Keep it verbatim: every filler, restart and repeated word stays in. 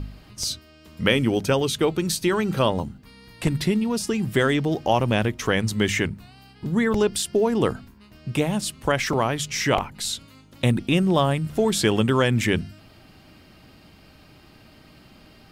Manual telescoping steering column, continuously variable automatic transmission, rear lip spoiler, gas pressurized shocks, and inline four-cylinder engine.